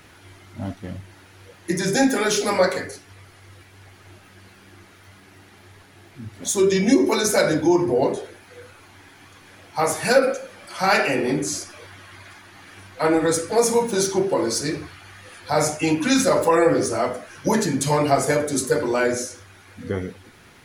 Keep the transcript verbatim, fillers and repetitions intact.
Okay. It is the international market. Okay. So the new policy at the gold board has helped high earnings, and a responsible fiscal policy has increased our foreign reserve, which in turn has helped to stabilize the